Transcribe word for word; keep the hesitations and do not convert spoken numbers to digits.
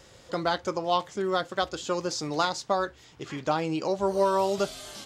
Welcome back to the walkthrough. I forgot to show this in the last part. If you die in the overworld,